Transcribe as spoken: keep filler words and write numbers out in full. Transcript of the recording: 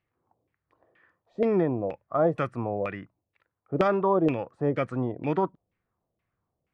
新年の挨拶も終わり、普段通りの生活に戻って